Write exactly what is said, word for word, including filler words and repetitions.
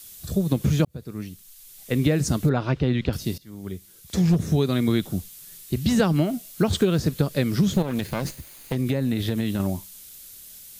se trouve dans plusieurs pathologies. Engel, c'est un peu la racaille du quartier, si vous voulez. Toujours fourré dans les mauvais coups. Et bizarrement, lorsque le récepteur M joue son rôle néfaste, Engel n'est jamais bien loin.